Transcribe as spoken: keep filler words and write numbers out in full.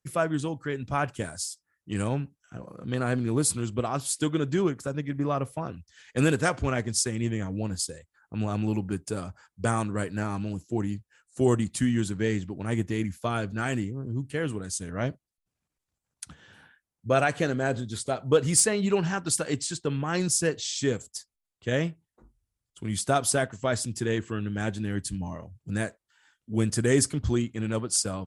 five years old creating podcasts. You know, I may not have any listeners, but I'm still going to do it because I think it'd be a lot of fun. And then at that point, I can say anything I want to say. I'm, I'm a little bit uh, bound right now. I'm only forty, forty-two years of age, but when I get to eighty-five, ninety, who cares what I say, right? But I can't imagine just stop. But he's saying you don't have to stop. It's just a mindset shift, okay? It's when you stop sacrificing today for an imaginary tomorrow. When that, when today's complete in and of itself,